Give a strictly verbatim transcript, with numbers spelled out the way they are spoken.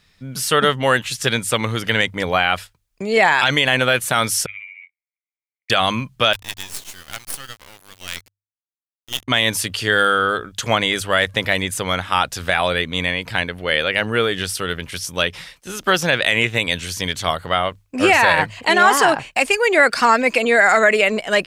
sort of more interested in someone who's going to make me laugh. Yeah. I mean, I know that sounds so dumb, but it is true. I'm sort of over, like, my insecure twenties where I think I need someone hot to validate me in any kind of way. Like, I'm really just sort of interested, like, does this person have anything interesting to talk about or yeah. say? And yeah. also, I think when you're a comic and you're already in, like,